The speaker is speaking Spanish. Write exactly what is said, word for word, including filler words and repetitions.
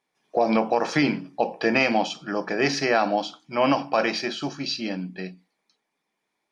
Cuando por fin obtenemos lo que deseamos no nos parece suficiente.